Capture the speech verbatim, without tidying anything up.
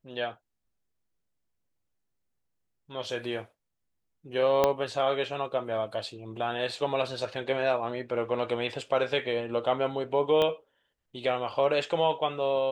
Ya, no sé, tío. Yo pensaba que eso no cambiaba casi. En plan, es como la sensación que me daba a mí, pero con lo que me dices parece que lo cambian muy poco y que a lo mejor es como cuando